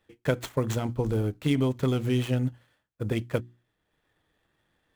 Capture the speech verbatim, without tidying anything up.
cut, for example, the cable television, they cut